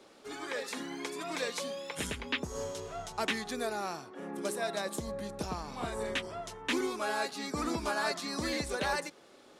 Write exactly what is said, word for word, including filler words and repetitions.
I be general, for my side I too bitter. Guru Malachi, Guru Malachi, we so daddy.